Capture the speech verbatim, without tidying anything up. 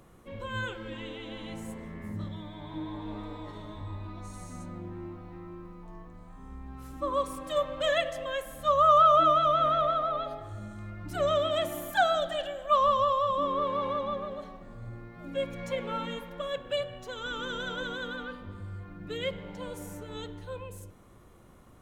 Forced to bend my soul to a sordid role, victimized by bitter, bitter circumstance.